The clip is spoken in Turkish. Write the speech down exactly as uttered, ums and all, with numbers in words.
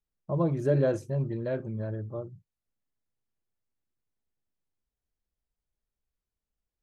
Ama güzel ya, eskiden dinlerdim yani.